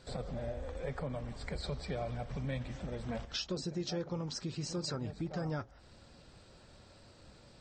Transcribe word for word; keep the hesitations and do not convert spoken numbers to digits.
ekonomske, socijalne podmienky, ktoré sme... Što se tiče ekonomskih i socijalnih pitanja,